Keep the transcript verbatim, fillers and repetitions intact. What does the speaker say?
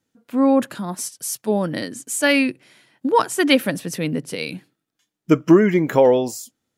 broadcast spawners. So what's the difference between the two? The brooding corals